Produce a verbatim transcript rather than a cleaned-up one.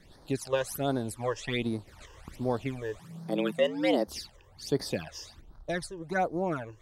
gets less sun and it's more shady, it's more humid. And within minutes, success. Actually, we got one.